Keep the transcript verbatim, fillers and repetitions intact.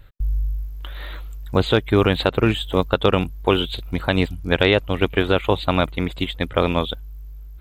Высокий уровень сотрудничества, которым пользуется этот механизм, вероятно, уже превзошел самые оптимистичные прогнозы.